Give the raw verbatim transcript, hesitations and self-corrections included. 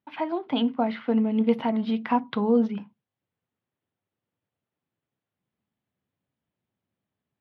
Faz um tempo, acho que foi no meu aniversário de quatorze.